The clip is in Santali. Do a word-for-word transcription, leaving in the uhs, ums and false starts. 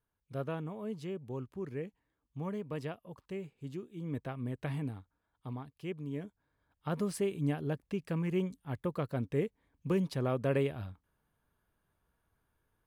ᱫᱟᱫᱟ, ᱱᱚᱜᱼᱚᱭ ᱡᱮ ᱵᱳᱞᱯᱩᱨ ᱨᱮ ᱢᱚᱲᱮ ᱵᱟᱡᱟᱜ ᱚᱠᱛᱮ ᱦᱤᱡᱩᱜ ᱤᱧ ᱢᱮᱛᱟᱫ ᱢᱮ ᱛᱟᱦᱮᱱᱟ ᱟᱢᱟᱜ ᱠᱮᱵ ᱱᱤᱭᱟᱹ, ᱟᱫᱚ ᱥᱮ ᱤᱧᱟᱹᱜ ᱞᱟᱹᱠᱛᱤ ᱠᱟᱹᱢᱤᱨᱮᱧ ᱟᱴᱚᱠ ᱟᱠᱟᱱᱛᱮ ᱵᱟᱹᱧ ᱪᱟᱞᱟᱣ ᱫᱟᱲᱮᱭᱟᱜᱼᱟ ᱾